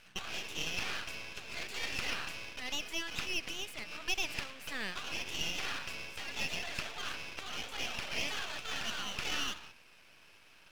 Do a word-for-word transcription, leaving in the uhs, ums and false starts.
哪里只有体育比赛，可没得抽啥。